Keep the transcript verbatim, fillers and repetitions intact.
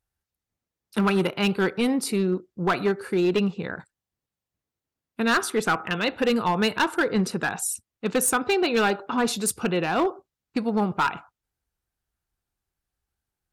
I want you to anchor into what you're creating here. And ask yourself, am I putting all my effort into this? If it's something that you're like, oh, I should just put it out, people won't buy.